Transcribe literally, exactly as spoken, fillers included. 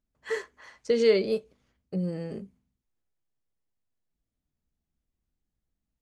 就是一嗯。